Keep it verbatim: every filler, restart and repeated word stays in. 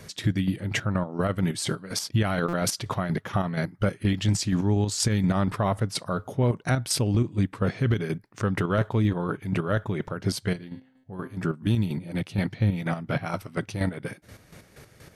to the Internal Revenue Service. The I R S declined to comment, but agency rules say nonprofits are, quote, absolutely prohibited from directly or indirectly participating or intervening in a campaign on behalf of a candidate.